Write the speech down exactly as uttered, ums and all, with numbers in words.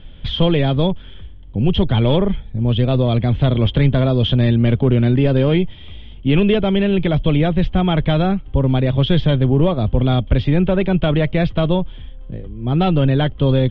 soleado, con mucho calor. Hemos llegado a alcanzar los treinta grados en el Mercurio en el día de hoy. Y en un día también en el que la actualidad está marcada por María José Sáez de Buruaga, por la presidenta de Cantabria, que ha estado eh, mandando en el acto de